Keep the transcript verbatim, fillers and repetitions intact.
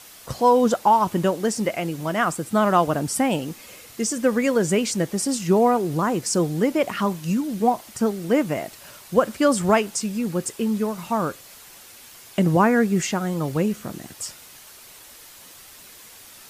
close off and don't listen to anyone else. That's not at all what I'm saying. This is the realization that this is your life. So live it how you want to live it. What feels right to you? What's in your heart? And why are you shying away from it?